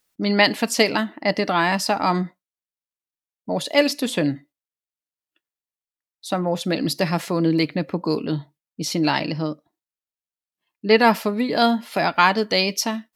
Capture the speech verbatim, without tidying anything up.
Min mand fortæller, at det drejer sig om vores ældste søn, som vores mellemste har fundet liggende på gulvet i sin lejlighed. Lidt forvirret får jeg rettet data